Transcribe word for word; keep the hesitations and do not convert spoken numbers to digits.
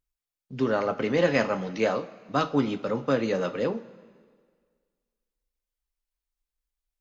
Durant la Primera Guerra Mundial va acollir per un període breu